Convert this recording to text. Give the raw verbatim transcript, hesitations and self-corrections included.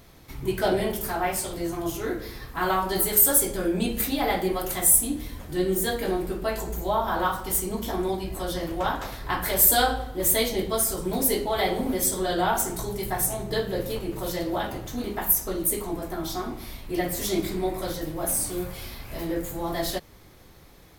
des communes qui travaillent sur des enjeux. Alors, de dire ça, c'est un mépris à la démocratie, de nous dire que l'on ne peut pas être au pouvoir alors que c'est nous qui en avons des projets de loi. Après ça, le siège n'est pas sur nos épaules à nous, mais sur le leur, c'est de trouver des façons de bloquer des projets de loi que tous les partis politiques ont voté en chambre. Et là-dessus, j'inclus mon projet de loi sur euh, le pouvoir d'achat.